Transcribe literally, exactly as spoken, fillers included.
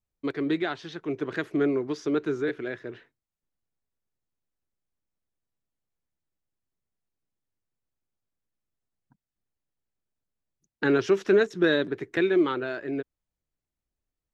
ما كان بيجي على الشاشة كنت بخاف منه، بص مات ازاي في الآخر. أنا شفت ناس ب- بتتكلم على إن